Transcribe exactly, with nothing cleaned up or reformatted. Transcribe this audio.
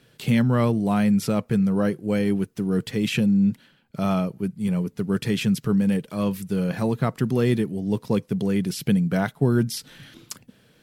camera lines up in the right way with the rotation, uh, with, you know, with the rotations per minute of the helicopter blade, it will look like the blade is spinning backwards.